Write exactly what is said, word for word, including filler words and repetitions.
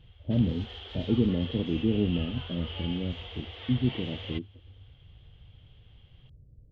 Hamel a également accordé des romans à un infirmière et physiothérapeute.